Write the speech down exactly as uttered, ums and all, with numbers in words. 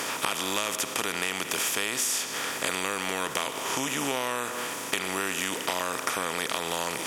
I'd love to put a name with the face and learn more about who you are and where you are currently along